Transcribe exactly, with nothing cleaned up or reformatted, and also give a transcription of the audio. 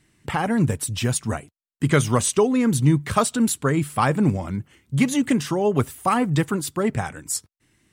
pattern that's just right. Because Rust-Oleum's new Custom Spray five in one gives you control with five different spray patterns.